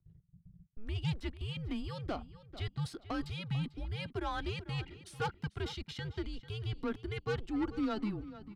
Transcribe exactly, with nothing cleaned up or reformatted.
मिगी यकीन नेईं होंदा जे तुस अजें बी उ'नें पुराने ते सख्त प्रशिक्षण तरीकें गी बरतने पर जोर देआ दे ओ।